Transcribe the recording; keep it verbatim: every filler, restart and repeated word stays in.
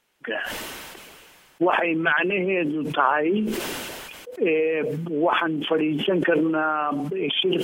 waxay macnaheedu tahay waxaan fadhiisan karnaa shir